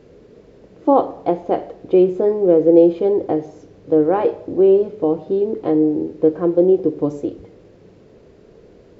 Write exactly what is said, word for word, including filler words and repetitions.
Ford accept Jason resignation as the right way for him and the company to proceed